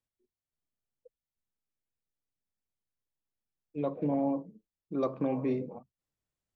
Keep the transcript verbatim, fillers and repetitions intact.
लखनऊ। लखनऊ भी।